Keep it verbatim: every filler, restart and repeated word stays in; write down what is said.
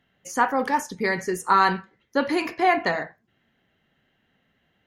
several guest appearances on "The Pink Panther".